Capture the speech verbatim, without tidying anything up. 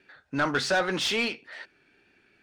Number seven sheet.